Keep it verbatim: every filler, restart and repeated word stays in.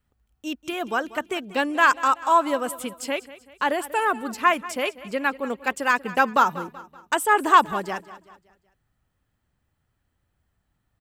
ई table कतेक गन्दा आ अव्यवस्थित छैक आ रेस्तरां बुझाइत छैक जेना कोनो कचराक डब्बा होइ। असर्धा भऽ जायत।